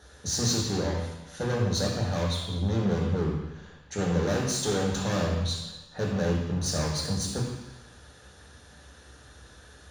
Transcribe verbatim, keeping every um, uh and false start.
ceases to be off, filling his upper house with new men who, during the late stirring times, had made themselves conspicuous.